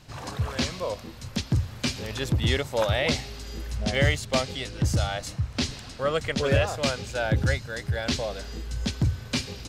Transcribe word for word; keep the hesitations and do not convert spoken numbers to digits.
Rainbow. They're just beautiful, eh? Nice. Very spunky at this size. We're looking for oh, yeah. this one's uh, great great grandfather.